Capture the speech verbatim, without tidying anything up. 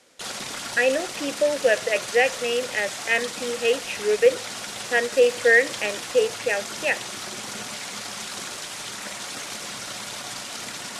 I know people who have the exact name as M T H Rubin, Tan Pei Fern, and Tay Piao Xian.